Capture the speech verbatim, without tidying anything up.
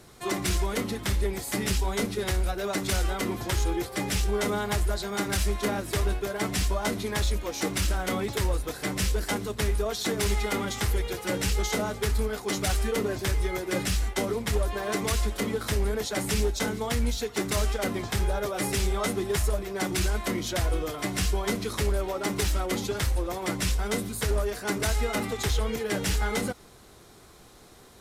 با این که دیگه نیستی، با این که انقدر بد کردم رو خوش و ریختی مونه من از لج من از این که از یادت برم با هر کی نشین پاشو تنهایی تو باز بخند بخند تا پیداش شه اونی که همش تو فکرته تو شاید بتونه خوشبختی رو بده یه بده بارون بیاد نیاد ما که توی خونه نشستیم یه چند ماهی میشه که تا کردیم کوله رو بستیم نیاز به یه سالی نبودن تو این شهر رو دارم با این که خونوادم گفت نباشه خدا من هنوز تو صدای خندت یا از تو چشام میره هنوز